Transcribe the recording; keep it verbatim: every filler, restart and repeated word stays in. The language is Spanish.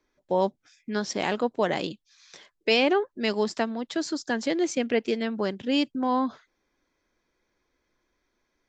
pop, no sé, algo por ahí. Pero me gustan mucho sus canciones, siempre tienen buen ritmo.